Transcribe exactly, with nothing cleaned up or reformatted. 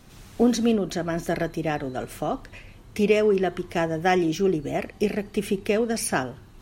Uns minuts abans de retirar-ho del foc, tireu-hi la picada d'all i julivert i rectifiqueu de sal.